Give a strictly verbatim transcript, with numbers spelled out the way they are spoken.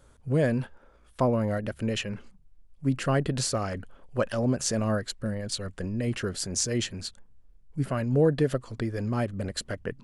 When, following our definition, we try to decide what elements in our experience are of the nature of sensations, we find more difficulty than might have been expected.